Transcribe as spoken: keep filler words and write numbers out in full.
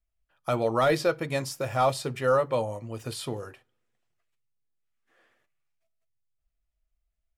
I will rise up against the house of Jeroboam with a sword.